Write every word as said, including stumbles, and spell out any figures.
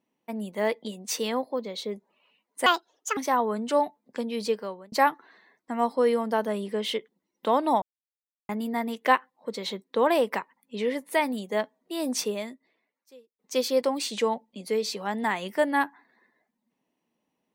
在你的眼前或者是在上下文中，根据这个文章，那么会用到的一个是どの何々が或者是どれが，也就是在你的面前这这些东西中，你最喜欢哪一个呢？